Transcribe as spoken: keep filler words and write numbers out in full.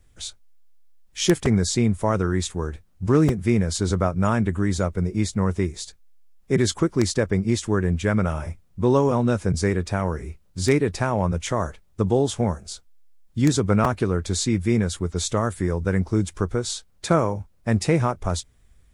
Shifting the scene farther eastward, brilliant Venus is about nine degrees up in the east-northeast. It is quickly stepping eastward in Gemini, below Elnath and Zeta Tauri, Zeta Tau on the chart, the bull's horns. Use a binocular to see Venus with the star field that includes Puppis, Tau, and Tehat Pas.